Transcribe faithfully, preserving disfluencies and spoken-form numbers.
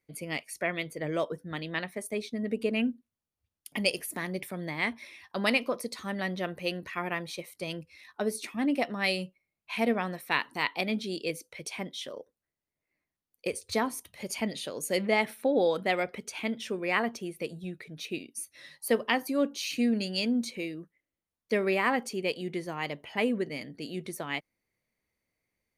I experimented a lot with money manifestation in the beginning, and it expanded from there. And when it got to timeline jumping, paradigm shifting, I was trying to get my head around the fact that energy is potential. It's just potential. So therefore, there are potential realities that you can choose. So as you're tuning into the reality that you desire to play within, that you desire